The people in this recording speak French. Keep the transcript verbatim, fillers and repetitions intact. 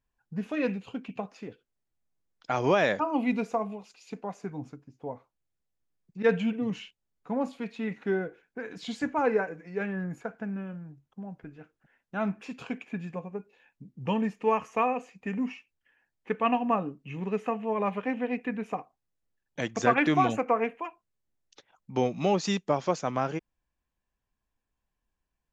Des fois, il y a des trucs qui t'attirent. Ah ouais. Tu as envie de savoir ce qui s'est passé dans cette histoire. Il y a du louche. Comment se fait-il que... euh, Je sais pas, il y a, il y a une certaine... euh, Comment on peut dire? Il y a un petit truc qui te dit dans ta tête. Dans l'histoire, ça, c'était louche. C'est pas normal. Je voudrais savoir la vraie vérité de ça. Ça t'arrive pas, Exactement. ça t'arrive pas? Bon, moi aussi, parfois, ça m'arrive.